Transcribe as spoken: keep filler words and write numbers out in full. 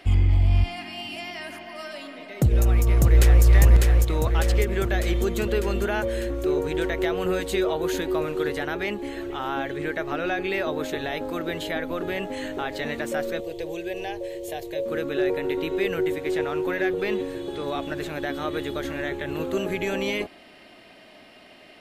তো আজকের ভিডিওটা এই পর্যন্তই বন্ধুরা। তো ভিডিওটা কেমন হয়েছে অবশ্যই কমেন্ট করে জানাবেন, আর ভিডিওটা ভালো লাগলে অবশ্যই লাইক করবেন, শেয়ার করবেন, আর চ্যানেলটা সাবস্ক্রাইব করতে ভুলবেন না। সাবস্ক্রাইব করে বেল আইকনটি টিপে নোটিফিকেশান অন করে রাখবেন। তো আপনাদের সঙ্গে দেখা হবে যোগাসনের একটা নতুন ভিডিও নিয়ে।